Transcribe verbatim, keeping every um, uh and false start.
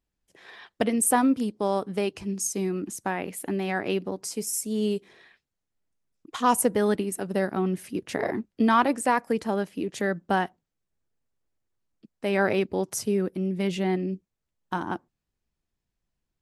But in some people, they consume spice and they are able to see possibilities of their own future. Not exactly tell the future, but they are able to envision uh,